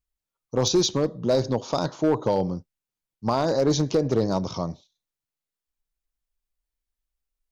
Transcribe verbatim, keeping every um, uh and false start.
Racisme blijft nog vaak voorkomen, maar er is een kentering aan de gang.